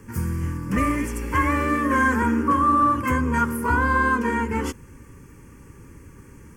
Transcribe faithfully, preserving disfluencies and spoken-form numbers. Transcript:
Mit Ellenbogen nach vorne.